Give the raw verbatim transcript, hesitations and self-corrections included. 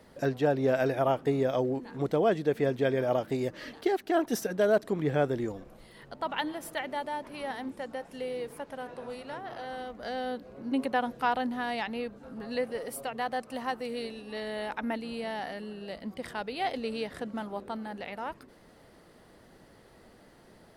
الجالية العراقية أو متواجدة فيها الجالية العراقية. كيف كانت استعداداتكم لهذا اليوم؟ طبعا الاستعدادات هي امتدت لفترة طويلة، أه أه نقدر نقارنها يعني الاستعدادات لهذه العملية الانتخابية اللي هي خدمة لوطننا العراق.